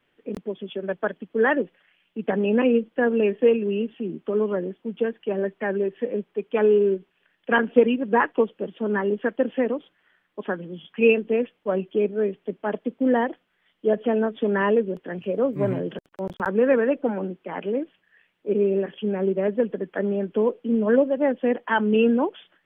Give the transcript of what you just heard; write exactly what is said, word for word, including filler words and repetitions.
en posesión de particulares. Y también ahí establece Luis y todos los radioescuchas que al establece, este, que al transferir datos personales a terceros, o sea, de sus clientes, cualquier este particular, ya sean nacionales o extranjeros, uh-huh. bueno, el responsable debe de comunicarles eh, las finalidades del tratamiento y no lo debe hacer a menos